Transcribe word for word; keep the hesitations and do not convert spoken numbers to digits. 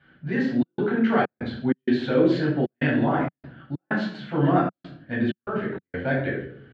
This little contrivance, which is so simple and light, lasts for months and is perfectly effective.